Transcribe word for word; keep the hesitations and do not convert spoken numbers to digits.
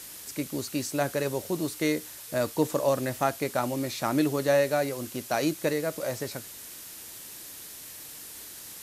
कि उसकी इस्लाह करे, वो ख़ुद उसके कुफ्र और निफाक के कामों में शामिल हो जाएगा या उनकी तायीद करेगा, तो ऐसे शख्स